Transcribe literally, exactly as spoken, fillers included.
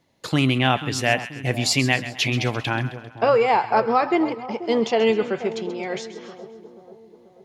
cleaning up. Is that, have you seen that change over time? Oh, yeah. Uh, well, I've been in Chattanooga for fifteen years.